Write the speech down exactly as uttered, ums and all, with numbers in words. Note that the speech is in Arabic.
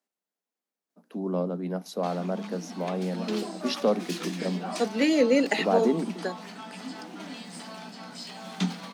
بطولة ولا بينافسوا على مركز معين، إمم. مفيش تارجت قدامهم. طب ليه ليه الإحباط وبعدين ده؟